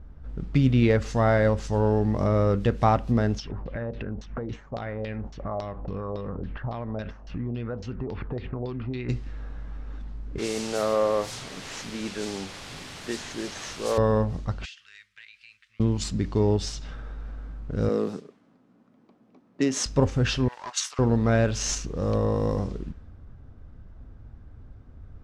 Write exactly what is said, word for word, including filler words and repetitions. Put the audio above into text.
P D F file from uh, departments of Earth and Space Science at uh, Chalmers University of Technology in uh, Sweden. This is uh, actually breaking news because uh, these professional astronomers uh,